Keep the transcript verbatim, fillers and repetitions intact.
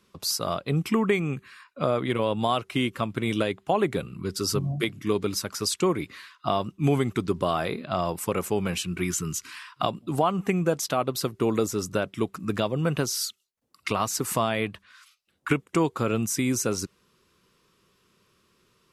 uh, including uh, you know, a marquee company like Polygon, which is a mm-hmm. big global success story, um, moving to Dubai uh, for aforementioned reasons. Um, one thing that startups have told us is that, look, the government has classified cryptocurrencies as